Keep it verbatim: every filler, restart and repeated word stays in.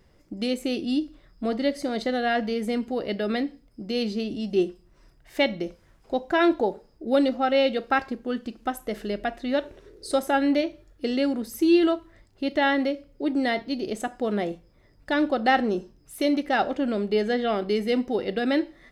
D C I mo direction générale des impôts et domaines D G I D fedde ko kanko woni horejo parti politique Pastef les patriotes sosande e lewru siilo hitande ujunaaje ɗiɗi e sappo nayi kanko darni syndicat autonome des agents des impôts et domaines